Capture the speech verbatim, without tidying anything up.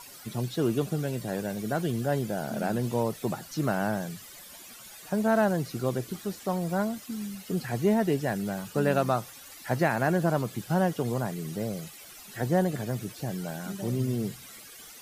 정치적 의견 표명의 자유라는 게 나도 인간이다라는 음. 것도 맞지만 판사라는 직업의 특수성상 음. 좀 자제해야 되지 않나. 그걸 음. 내가 막 자제 안 하는 사람을 비판할 정도는 아닌데 자제하는 게 가장 좋지 않나. 네. 본인이